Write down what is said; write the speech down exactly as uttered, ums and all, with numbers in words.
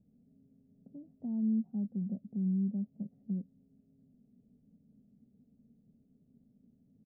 Please tell me how to get to Middlesex Road.